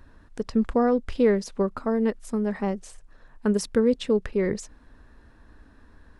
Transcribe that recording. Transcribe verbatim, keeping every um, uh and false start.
The temporal peers wore coronets on their heads, and the spiritual peers